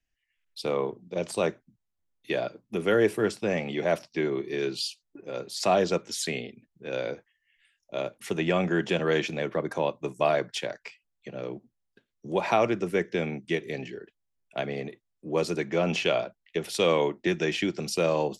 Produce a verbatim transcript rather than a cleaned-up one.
So that's like, yeah, the very first thing you have to do is uh, size up the scene. Uh, uh, for the younger generation, they would probably call it the vibe check. You know, wh- how did the victim get injured? I mean, was it a gunshot? If so, did they shoot themselves?